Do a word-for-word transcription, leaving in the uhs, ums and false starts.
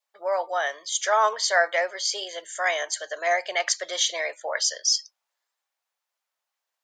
World One, Strong served overseas in France with American Expeditionary Forces.